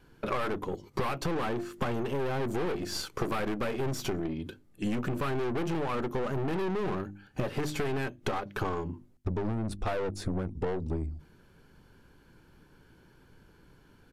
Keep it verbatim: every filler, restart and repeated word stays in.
Article brought to life by an A I voice provided by InstaRead. You can find the original article and many more at historynet dot com. The balloon's pilots who went boldly